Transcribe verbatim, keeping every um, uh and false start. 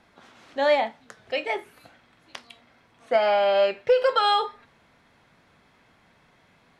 Lilia, go like this. Say peekaboo.